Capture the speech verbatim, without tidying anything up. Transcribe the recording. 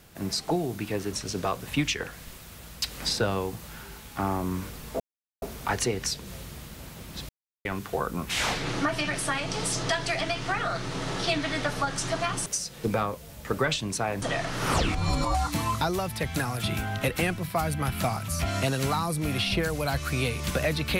in school because it's just about the future. So um, I'd say it's, it's pretty important. My favorite scientist, Doctor Emmett Brown. He invented the flux capacitor. It's about progression science. I love technology. It amplifies my thoughts, and it allows me to share what I create. But education